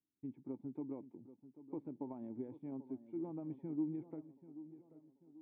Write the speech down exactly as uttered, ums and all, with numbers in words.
pięć procent obrotu. W postępowaniach wyjaśniających przyglądamy się również praktyce